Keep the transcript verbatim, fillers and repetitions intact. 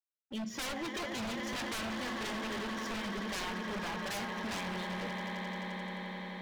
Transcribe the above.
In seguito inizia anche a prendere lezioni di canto da Brett Manning.